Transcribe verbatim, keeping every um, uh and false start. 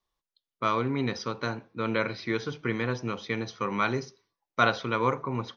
Paul, Minnesota, donde recibió sus primeras nociones formales para su labor como escultor.